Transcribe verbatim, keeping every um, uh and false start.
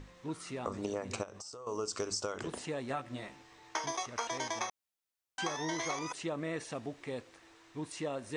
Lucja cat. So let's get it started. Lucja jagnje, Lucja čeda, Lucja ruža, Lucja mesa, buket, Lucja